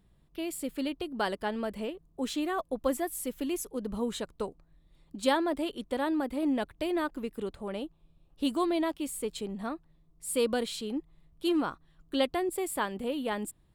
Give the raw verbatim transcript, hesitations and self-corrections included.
के syphilitic बालकांमध्ये उशीरा उपजत सिफिलीस उद्भवू शकतो, ज्यामध्ये इतरांमध्ये नकटे नाक विकृत होणे, हिगोमेनाकिसचे चिन्ह, सेबर शिन किंवा क्लटनचे सांधे यांचा